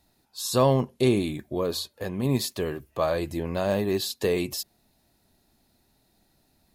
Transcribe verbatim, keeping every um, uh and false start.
Zone A was administered by the United States